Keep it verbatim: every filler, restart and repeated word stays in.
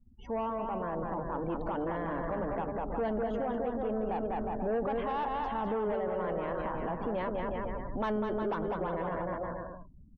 ช่วงประมาณสองสามอาทิตย์ก่อนหน้าก็เหมือนกับกับเพื่อนก็ชวนไปกินแบบแบบแบบหมูกระทะชาบูอะไรประมาณนี้ค่ะแล้วทีเนี้ยมันมันหลังจากวันนั้น